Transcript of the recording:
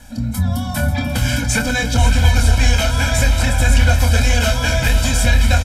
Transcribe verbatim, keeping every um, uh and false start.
C'est un étang qui va me souffrir, cette tristesse qui va contenir, l'aide du ciel qui